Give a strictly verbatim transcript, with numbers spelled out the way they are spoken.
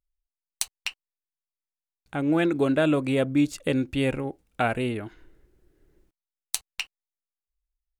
Ang'wen go ndalo gi abich en piero ariyo.